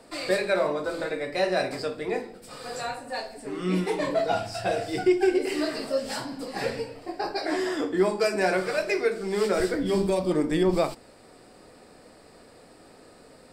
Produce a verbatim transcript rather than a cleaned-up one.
फिर करवाऊंगा तुम तड़का। क्या हजार की शॉपिंग है? पचास हजार की शॉपिंग। पचास हजार की योगा करा थी फिर न्यू योगा करूँ थी योगा